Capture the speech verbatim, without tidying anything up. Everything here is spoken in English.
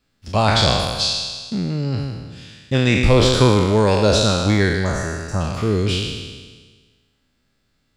box office. Hmm. In the post-COVID world, that's not weird unless it's Tom Cruise.